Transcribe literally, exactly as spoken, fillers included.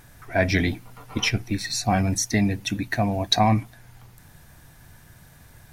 Gradually, each of these assignments tended to become more time.